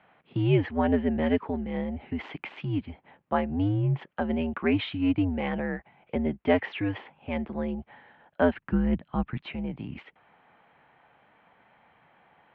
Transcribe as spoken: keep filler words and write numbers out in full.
He is one of the medical men who succeed by means of an ingratiating manner and the dexterous handling of good opportunities.